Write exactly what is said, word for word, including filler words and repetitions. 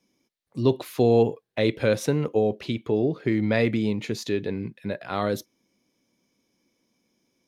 look for a person or people who may be interested in, and are as